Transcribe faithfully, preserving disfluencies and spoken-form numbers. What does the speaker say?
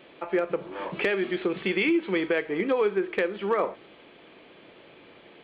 I have to Kevin do some C Ds for me back then. You know what it is, Kevin. It's Rel.